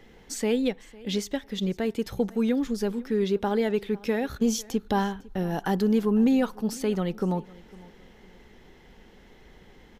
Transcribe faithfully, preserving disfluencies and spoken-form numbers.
J'espère que je n'ai pas été trop brouillon, je vous avoue que j'ai parlé avec le cœur. N'hésitez pas euh, à donner vos meilleurs conseils dans les commentaires.